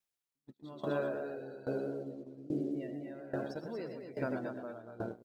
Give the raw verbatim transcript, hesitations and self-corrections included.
Być może nie nie obserwuję z